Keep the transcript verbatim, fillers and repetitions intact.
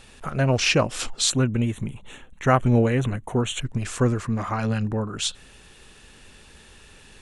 A continental shelf slid beneath me, dropping away as my course took me further from the highland borders.